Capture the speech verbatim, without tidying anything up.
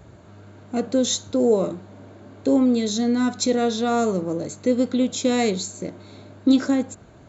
А то что? То мне жена вчера жаловалась. Ты выключаешься. Не хотела.